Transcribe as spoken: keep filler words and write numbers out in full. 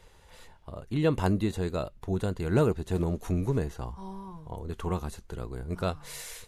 어, 일 년 반 뒤에 저희가 보호자한테 연락을 해서 제가 너무 궁금해서 아. 어, 근데 돌아가셨더라고요. 그러니까 아.